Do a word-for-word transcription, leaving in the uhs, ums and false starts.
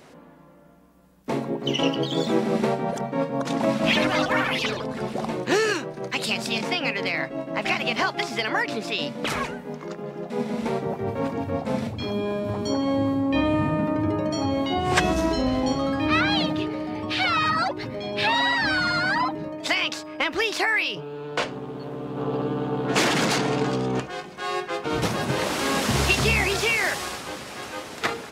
I can't see a thing under there. I've got to get help. This is an emergency. Ike! Help! Help! Thanks, and please hurry. He's here, he's here.